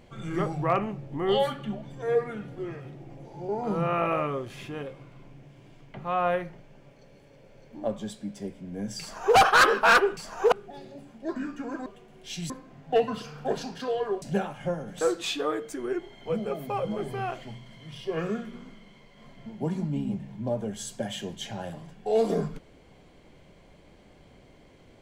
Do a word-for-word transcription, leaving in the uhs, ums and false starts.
Run, move. I'll do anything. Oh shit. Hi. I'll just be taking this. What are you doing? She's mother's special child. Not hers. Don't show it to him. What the fuck was that? You say? What do you mean, mother's special child? Mother.